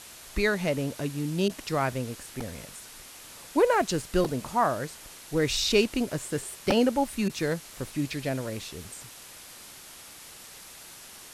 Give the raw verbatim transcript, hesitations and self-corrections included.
spearheading a unique driving experience. We're not just building cars, we're shaping a sustainable future for future generations.